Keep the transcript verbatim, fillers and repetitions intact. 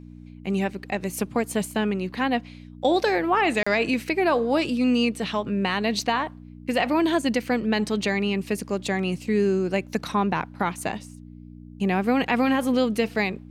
and you have a, have a support system, and you kind of older and wiser, right? You figured out what you need to help manage that, because everyone has a different mental journey and physical journey through like the combat process. You know, everyone everyone has a little different